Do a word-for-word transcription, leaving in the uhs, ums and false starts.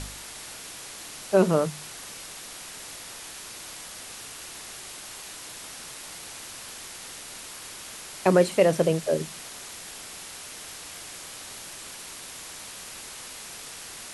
Aham. É uma diferença bem grande.